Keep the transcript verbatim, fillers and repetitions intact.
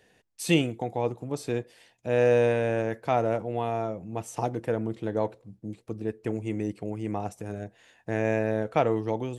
Sim, concordo com você. É, cara, uma, uma saga que era muito legal, que, que poderia ter um remake ou um remaster, né? É, cara, os jogos